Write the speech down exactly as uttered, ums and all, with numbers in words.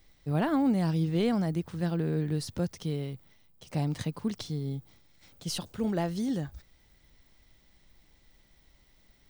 Et voilà, on est arrivé, on a découvert le, le spot qui est, qui est quand même très cool, qui, qui surplombe la ville.